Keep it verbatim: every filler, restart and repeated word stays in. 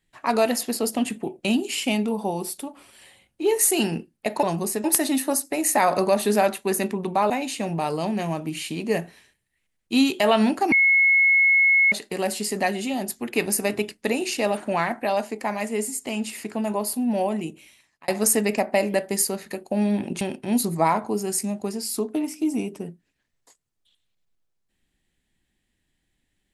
Agora as pessoas estão, tipo, enchendo o rosto. E assim, é como você, como se a gente fosse pensar. Eu gosto de usar, tipo, o exemplo do balão. Ela encher um balão, né? Uma bexiga. E ela nunca mais tem elasticidade de antes. Porque você vai ter que preencher ela com ar para ela ficar mais resistente. Fica um negócio mole. Aí você vê que a pele da pessoa fica com de um- uns vácuos, assim, uma coisa super esquisita.